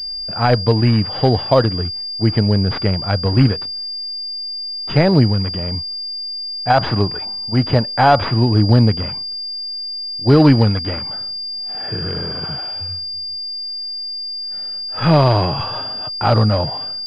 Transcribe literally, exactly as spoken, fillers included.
I believe wholeheartedly we can win this game. I believe it. Can we win the game? Absolutely. We can absolutely win the game. Will we win the game? Oh, I don't know.